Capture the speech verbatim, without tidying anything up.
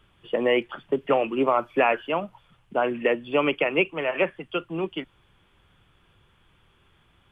gestionnaire d'électricité, plomberie, ventilation, dans la division mécanique, mais le reste, c'est tout nous qui...